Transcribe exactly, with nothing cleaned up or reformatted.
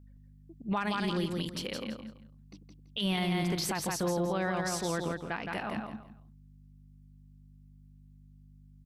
why don't you leave me too? And the disciples said, well, where else, Lord, would I go?